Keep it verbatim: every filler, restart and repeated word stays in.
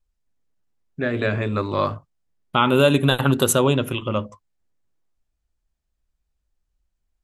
لا إله إلا الله. معنى ذلك نحن تساوينا في الغلط.